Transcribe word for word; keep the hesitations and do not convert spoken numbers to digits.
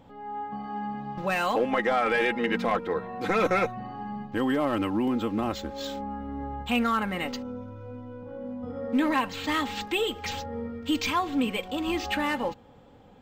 Well? Oh my god, I didn't mean to talk to her. Here we are in the ruins of Knossos. Hang on a minute. Nurab Sal speaks! He tells me that in his travels,